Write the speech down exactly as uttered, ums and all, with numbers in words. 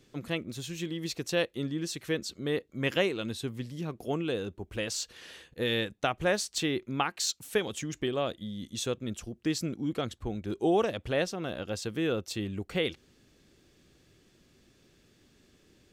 omkring den, så synes jeg lige, vi skal tage en lille sekvens med, med reglerne, så vi lige har grundlaget på plads. Øh, der er plads til maks femogtyve spillere i, i sådan en trup. Det er sådan udgangspunktet. otte af pladserne er reserveret til lokalt